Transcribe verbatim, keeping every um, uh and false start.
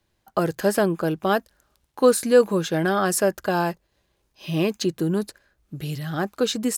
अर्थसंकल्पांत कसल्यो घोशणा आसत काय हें चिंतूनच भिरांत कशी दिसता.